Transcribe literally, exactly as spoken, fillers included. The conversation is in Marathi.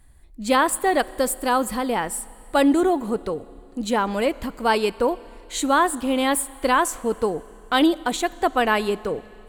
जास्त रक्तस्त्राव झाल्यास पंडुरोग होतो, ज्यामुळे थकवा येतो, श्वास घेण्यास त्रास होतो आणि अशक्तपणा येतो.